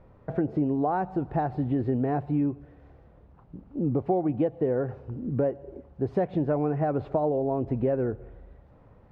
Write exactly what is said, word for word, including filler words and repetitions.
referencing lots of passages in Matthew before we get there, but the sections I want to have us follow along together